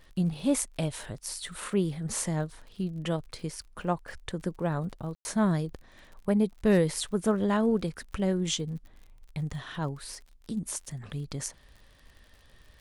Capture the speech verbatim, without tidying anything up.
In his efforts to free himself, he dropped his clock to the ground outside, when it burst with a loud explosion, and the house instantly disappeared.